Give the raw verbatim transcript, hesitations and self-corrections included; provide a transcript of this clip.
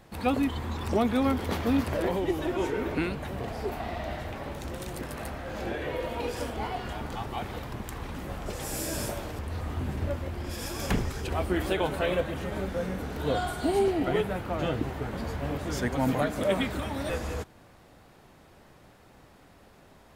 Josie, one good one, please. Oh. Hmm? After your take on clean up your shoes right here. Look. Where's that car? Saquon Barkley. If you cool with it.